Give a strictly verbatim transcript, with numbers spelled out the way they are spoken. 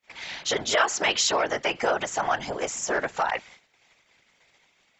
should just make sure that they go to someone who is certified.